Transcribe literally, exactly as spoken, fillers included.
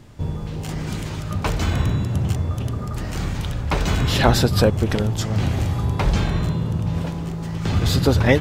Ich hasse Zeitbegrenzungen. Das ist das